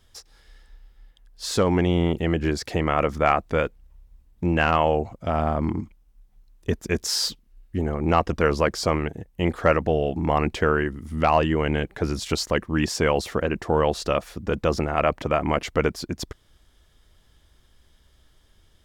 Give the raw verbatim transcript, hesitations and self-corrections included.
so many images came out of that that now um, it's it's you know, not that there's like some incredible monetary value in it because it's just like resales for editorial stuff that doesn't add up to that much, but it's it's